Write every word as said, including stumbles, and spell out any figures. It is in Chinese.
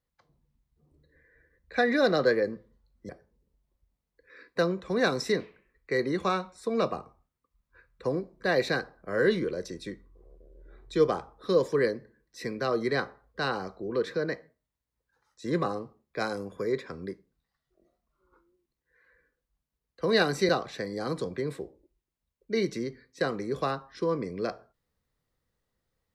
看热闹的人，等童养性给梨花松了绑，童代善耳语了几句，就把贺夫人请到一辆大轱辘车内，急忙赶回城里。童养性到沈阳总兵府，立即向梨花说明了